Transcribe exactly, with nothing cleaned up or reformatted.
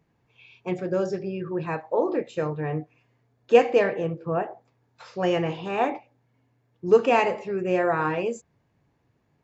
And for those of you who have older children, get their input, plan ahead, look at it through their eyes.